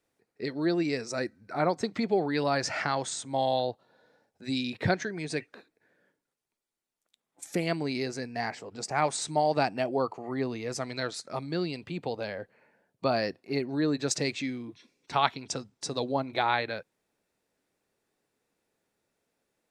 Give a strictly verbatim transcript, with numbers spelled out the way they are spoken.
It really is. I, I don't think people realize how small the country music family is in Nashville, just how small that network really is. I mean, there's a million people there, but it really just takes you talking to, to the one guy to